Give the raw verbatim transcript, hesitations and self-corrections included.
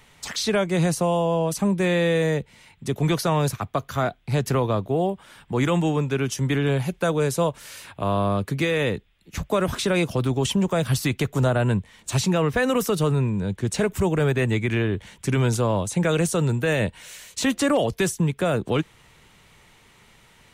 착실하게 해서 상대 이제 공격 상황에서 압박해 들어가고 뭐 이런 부분들을 준비를 했다고 해서 어 그게 효과를 확실하게 거두고 십육 강에 갈 수 있겠구나라는 자신감을 팬으로서 저는 그 체력 프로그램에 대한 얘기를 들으면서 생각을 했었는데 실제로 어땠습니까? 월